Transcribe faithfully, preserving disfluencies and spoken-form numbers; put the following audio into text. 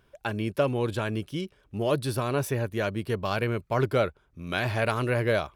انیتا مورجانی کی معجزانہ صحت یابی کے بارے میں پڑھ کر میں حیران رہ گیا۔